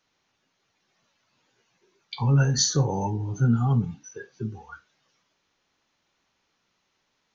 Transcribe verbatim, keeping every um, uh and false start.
"All I saw was an army," says the boy.